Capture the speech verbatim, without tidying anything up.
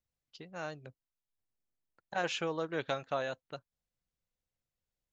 Ki aynen. Her şey olabiliyor kanka hayatta.